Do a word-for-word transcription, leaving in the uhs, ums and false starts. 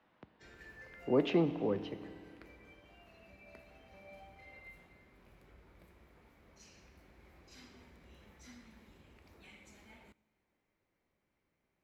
Очень котик.